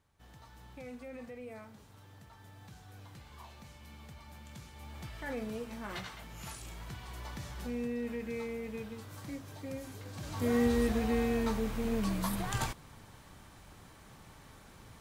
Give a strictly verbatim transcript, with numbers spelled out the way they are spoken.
Here's the video. Pretty neat, huh?